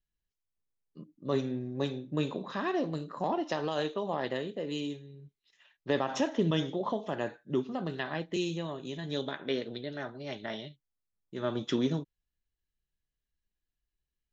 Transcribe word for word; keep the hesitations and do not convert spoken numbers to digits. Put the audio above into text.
mình mình mình cũng khá để mình khó để trả lời câu hỏi đấy, tại vì về bản chất thì mình cũng không phải là, đúng là mình làm i tê nhưng mà ý là nhiều bạn bè của mình đang làm cái ngành này ấy, thì mà mình chú ý thông